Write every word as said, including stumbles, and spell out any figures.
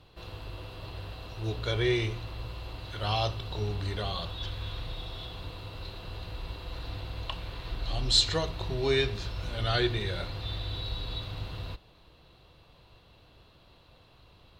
वो करे रात को भी रात। I'm struck with an idea.